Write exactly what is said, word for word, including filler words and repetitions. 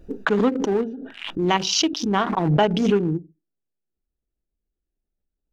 que repose la Shekhina en Babylonie?